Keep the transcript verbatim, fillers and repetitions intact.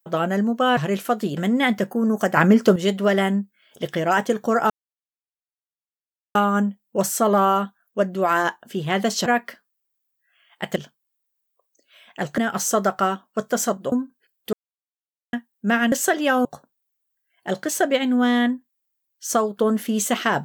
رمضان المبارك الفضيل. أتمنى أن تكونوا قد عملتم جدولا لقراءة القرآن والصلاة والدعاء في هذا الشهر. القناة الصدقة والتصدق مع قصة اليوم. القصة بعنوان صوت في سحاب.